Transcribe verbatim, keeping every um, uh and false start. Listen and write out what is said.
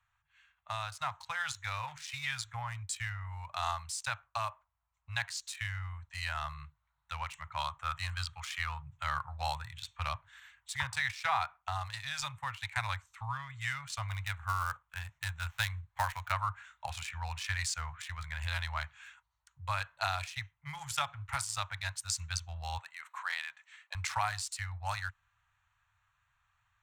Uh, it's now Claire's go. She is going to um, step up next to the um, the whatchamacallit, the, the invisible shield or, or wall that you just put up. She's going to take a shot. Um, it is unfortunately kind of like through you, so I'm going to give her uh, the thing partial cover. Also, she rolled shitty, so she wasn't going to hit anyway. But uh, she moves up and presses up against this invisible wall that you've created and tries to, while you're